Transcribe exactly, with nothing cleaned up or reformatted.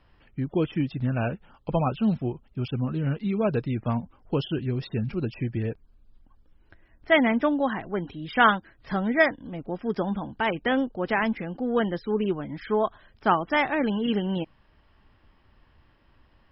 与过去几年来奥巴马政府有什么令人意外的地方，或是有显著的区别？在南中国海问题上，曾任美国副总统拜登国家安全顾问的苏利文说，早在二零一零年